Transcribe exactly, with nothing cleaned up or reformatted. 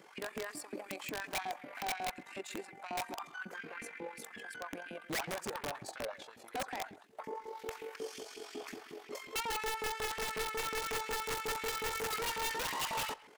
You know, he has to make sure that uh, the pitch is above one hundred decibels, which is what we need. Yeah, I'm going to take a rolling start, actually, if you guys okay.